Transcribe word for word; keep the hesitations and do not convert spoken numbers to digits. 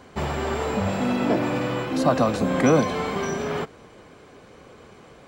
Those hot dogs look good.